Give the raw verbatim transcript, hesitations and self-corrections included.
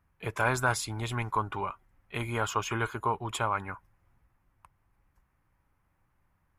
Eta ez da sinesmen kontua, egia soziologiko hutsa baino.